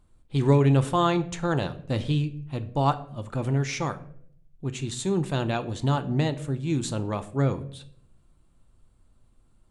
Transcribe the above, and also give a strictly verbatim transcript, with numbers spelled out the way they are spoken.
He wrote in a fine turnout that he had bought of Governor Sharp, which he soon found out was not meant for use on rough roads.